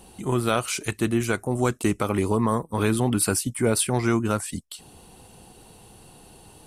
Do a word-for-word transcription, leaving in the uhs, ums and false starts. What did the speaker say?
aux Arches était déjà convoité par les Romains en raison de sa situation géographique.